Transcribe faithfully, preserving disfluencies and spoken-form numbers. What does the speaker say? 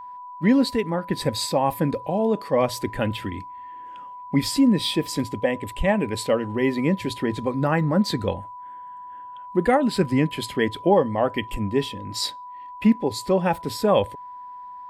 Real estate markets have softened all across the country. We've seen this shift since the Bank of Canada started raising interest rates about nine months ago. Regardless of the interest rates or market conditions, people still have to sell.